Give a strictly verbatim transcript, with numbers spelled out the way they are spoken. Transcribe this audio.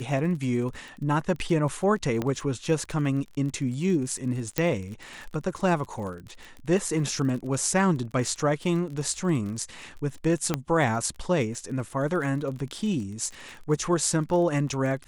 had in view not the pianoforte, which was just coming into use in his day, but the clavichord. This instrument was sounded by striking the strings with bits of brass placed in the farther end of the keys, which were simple and direct